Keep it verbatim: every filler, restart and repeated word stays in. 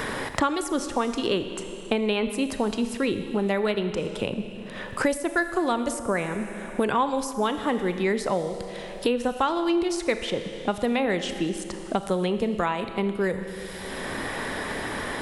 Thomas was twenty-eight and Nancy twenty-three when their wedding day came. Christopher Columbus Graham, when almost one hundred years old, gave the following description of the marriage feast of the Lincoln bride and groom.